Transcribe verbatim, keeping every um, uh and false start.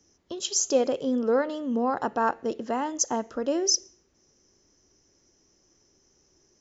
Interested in learning more about the events I produce?